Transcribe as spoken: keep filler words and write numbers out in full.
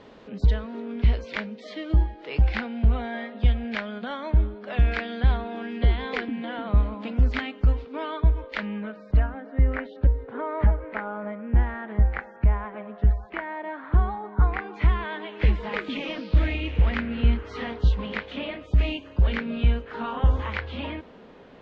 Don't have them to become one. You're no longer alone. Now I know things might go wrong, and the stars we wished upon falling out of the sky. Just gotta hold on tight, 'cause I can't breathe when you touch me, can't speak when you call. I can't